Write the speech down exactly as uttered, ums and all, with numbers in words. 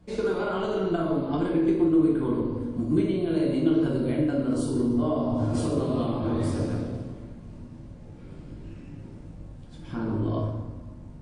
ആളുകളുണ്ടാവും, അവരെ വെട്ടിക്കൊണ്ടുപോയിക്കോളും. മുഅ്മിനീങ്ങളെ, നിങ്ങൾക്കത് വേണ്ടെന്ന് റസൂലുള്ളാഹി സ്വല്ലല്ലാഹു അലൈഹി വസല്ലം. സുബ്ഹാനല്ലാഹ്.